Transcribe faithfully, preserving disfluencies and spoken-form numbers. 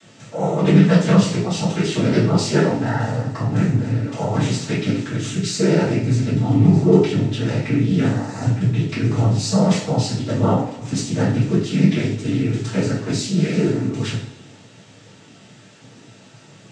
Au début de l'atelier, on s'était concentré sur l'événementiel. On a quand même enregistré quelques succès avec des événements nouveaux qui ont accueilli un, un public grandissant. Je pense évidemment au Festival des Potiers qui a été très apprécié au Japon.